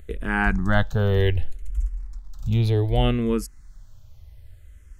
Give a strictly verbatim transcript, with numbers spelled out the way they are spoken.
add record. User one was